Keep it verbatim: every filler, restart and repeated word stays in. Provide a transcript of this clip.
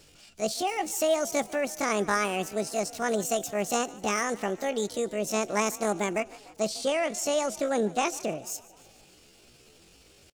The share of sales to first-time buyers was just twenty-six percent, down from thirty-two percent last November. The share of sales to investors